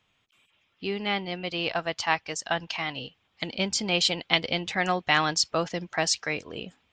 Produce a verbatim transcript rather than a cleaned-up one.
Unanimity of attack is uncanny, and intonation and internal balance both impress greatly.